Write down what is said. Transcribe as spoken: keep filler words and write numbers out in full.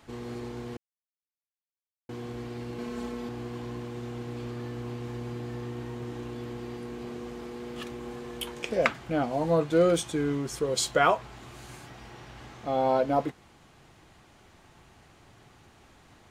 Okay, now all I'm going to do is to throw a spout. Uh, now,